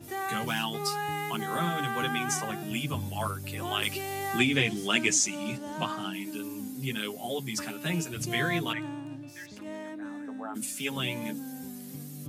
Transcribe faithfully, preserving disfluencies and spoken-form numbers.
go out on your own and what it means to like leave a mark and like leave a legacy behind and, you know, all of these kind of things. And it's very like, there's something about it where I'm feeling